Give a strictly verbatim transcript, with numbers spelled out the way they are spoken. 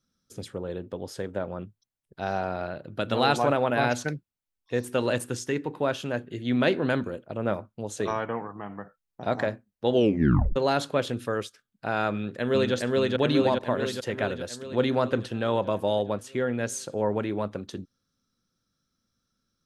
business related, but we'll save that one. Uh, but the no, last one I want to ask, it's the it's the staple question that if you might remember it, I don't know, we'll see. Uh, I don't remember. Okay, well, we'll the last question first, um, and really just and really just what do you really want partners really to take really out of this? Really what do you want them to know above all once hearing this, or what do you want them to